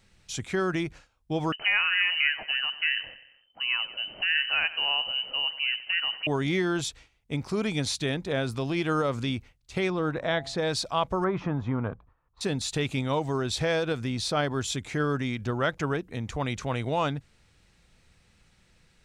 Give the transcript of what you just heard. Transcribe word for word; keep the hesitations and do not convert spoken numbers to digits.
Security will re for years, including a stint as the leader of the Tailored Access Operations Unit. Since taking over as head of the Cybersecurity Directorate in twenty twenty-one,